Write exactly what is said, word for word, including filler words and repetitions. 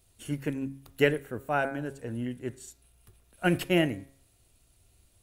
he can get it for five minutes, and you, it's uncanny.